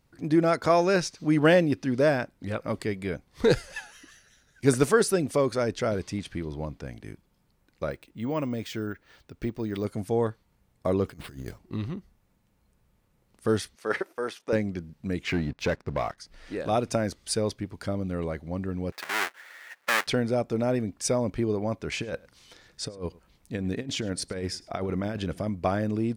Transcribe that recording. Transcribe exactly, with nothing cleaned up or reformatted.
do not call list? We ran you through that. Yep. Okay, good. Because the first thing, folks, I try to teach people is one thing, dude. Like, you want to make sure the people you're looking for are looking for you. Mm-hmm. First, first, first thing to make sure you check the box. Yeah. A lot of times salespeople come and they're like wondering what to do. It turns out they're not even selling people that want their shit. So in the insurance space, I would imagine if I'm buying leads